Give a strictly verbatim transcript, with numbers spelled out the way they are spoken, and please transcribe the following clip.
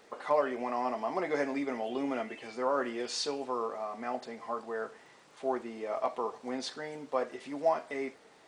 what color you want on them. I'm going to go ahead and leave them aluminum because there already is silver uh, mounting hardware for the uh, upper windscreen, but if you want a